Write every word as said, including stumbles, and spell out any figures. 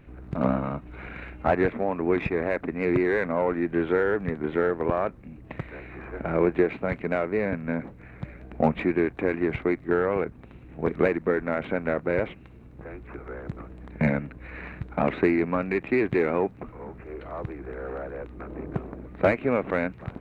Uh, I just wanted to wish you a Happy New Year and all you deserve, and you deserve a lot. And I was just thinking of you, and uh, want you to tell your sweet girl that Lady Bird and I send our best. Thank you very much. And I'll see you Monday, Tuesday, I hope. Okay, I'll be there right at Monday. Thank you, my friend. Bye.